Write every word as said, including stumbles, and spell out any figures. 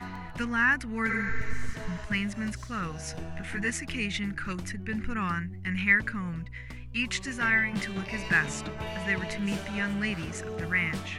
The lads wore their plainsmen's clothes, but for this occasion coats had been put on and hair combed, each desiring to look his best, as they were to meet the young ladies of the ranch.